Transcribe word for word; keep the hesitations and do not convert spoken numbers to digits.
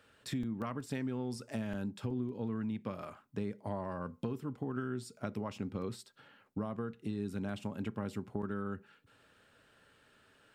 to Robert Samuels and Tolu Olorunipa. They are both reporters at The Washington Post. Robert is a national enterprise reporter.